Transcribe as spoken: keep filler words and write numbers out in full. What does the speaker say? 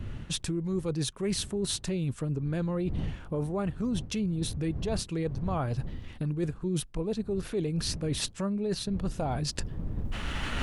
to remove a disgraceful stain from the memory of one whose genius they justly admired and with whose political feelings they strongly sympathized.